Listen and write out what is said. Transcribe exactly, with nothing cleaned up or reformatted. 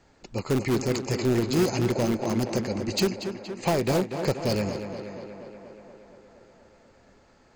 በኮምፒውተር ቴክኖሎጂ አንድ ቋንቋ መጠቀም ቢችል ፋይዳው ከፍ ያለ ነው።